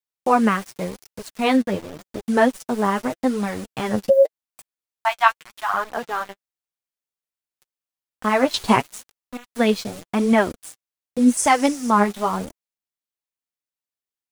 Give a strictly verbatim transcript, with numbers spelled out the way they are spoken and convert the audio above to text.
Four Masters was translated with most elaborate and learned annotations by Doctor John O'Donoghue. Irish text, translation, and notes in seven large volumes.